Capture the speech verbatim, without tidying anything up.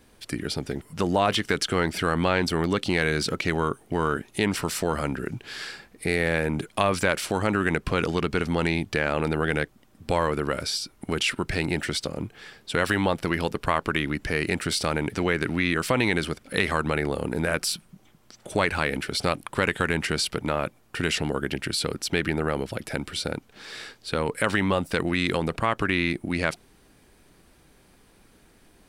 or something. The logic that's going through our minds when we're looking at it is, okay, we're we're in for four hundred. And of that four hundred, we're going to put a little bit of money down, and then we're going to borrow the rest, which we're paying interest on. So every month that we hold the property, we pay interest on. And the way that we are funding it is with a hard money loan. And that's quite high interest, not credit card interest, but not traditional mortgage interest. So it's maybe in the realm of like ten percent. So every month that we own the property, we have